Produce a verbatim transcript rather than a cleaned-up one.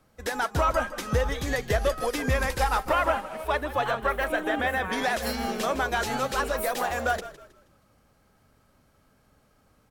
Then a problem, you living in a ghetto, putting in a kind of problem. You fighting for your progress and the men be like, no man, no class, I get one end up.